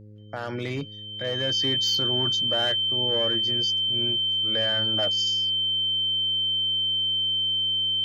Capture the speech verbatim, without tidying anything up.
family traces its roots back to origins in Flanders.